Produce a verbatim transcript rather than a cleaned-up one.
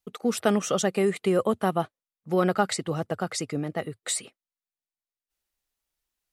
Kustannusosakeyhtiö Otava vuonna kaksituhattakaksikymmentäyksi.